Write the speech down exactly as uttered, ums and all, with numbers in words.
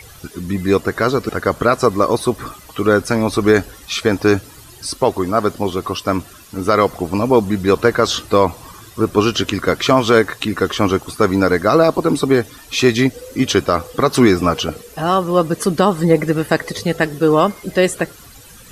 bibliotekarza to taka praca dla osób, które cenią sobie święty spokój, nawet może kosztem zarobków, no bo bibliotekarz to wypożyczy kilka książek, kilka książek ustawi na regale, a potem sobie siedzi i czyta. Pracuje znaczy. O, byłoby cudownie, gdyby faktycznie tak było. I to jest tak